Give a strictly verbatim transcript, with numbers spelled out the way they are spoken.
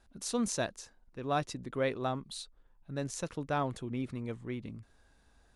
At sunset they lighted the great lamps, and then settled down to an evening of reading.